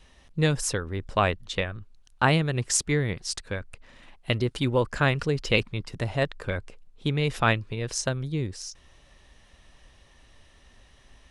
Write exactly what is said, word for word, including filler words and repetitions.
"No, sir," replied Jim. "I am an experienced cook, and if you will kindly take me to the head cook, he may find me of some use."